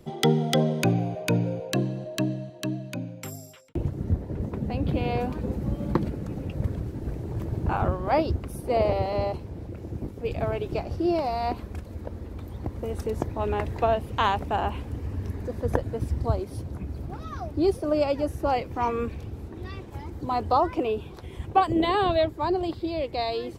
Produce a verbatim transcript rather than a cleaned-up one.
Thank you. Alright, so we already got here. This is for my first ever to visit this place. Usually I just saw it from my balcony, but now we're finally here, guys.